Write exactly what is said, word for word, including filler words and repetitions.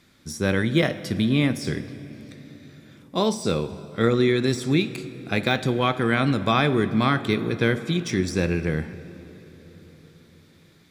that are yet to be answered. Also, earlier this week, I got to walk around the Byward Market with our features editor.